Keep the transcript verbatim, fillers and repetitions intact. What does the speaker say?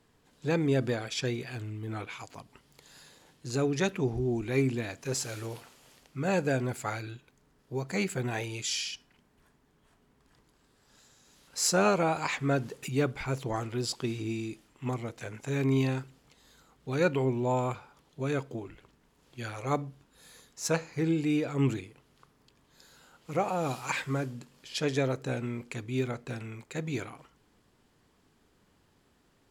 لم يبع شيئا من الحطب. زوجته ليلى تسأله: ماذا نفعل وكيف نعيش؟ سار أحمد يبحث عن رزقه مرة ثانية ويدعو الله ويقول: يا رب سهل لي أمري. رأى أحمد شجرة كبيرة كبيرة